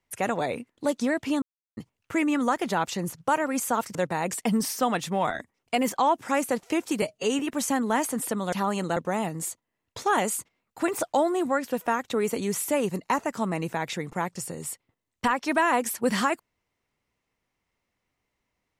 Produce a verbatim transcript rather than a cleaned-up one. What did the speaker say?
getaway, like European premium luggage options, buttery soft leather bags, and so much more. And is all priced at fifty to eighty percent less than similar Italian leather brands. Plus, Quince only works with factories that use safe and ethical manufacturing practices. Pack your bags with high